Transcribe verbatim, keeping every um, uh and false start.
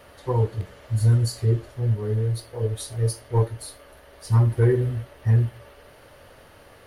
Throughout the Zenescape from various oversized rockets, some trailing and